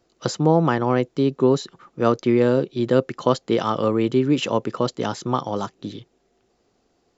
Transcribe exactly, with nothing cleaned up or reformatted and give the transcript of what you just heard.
A small minority grows wealthier either because they are already rich or because they are smart or lucky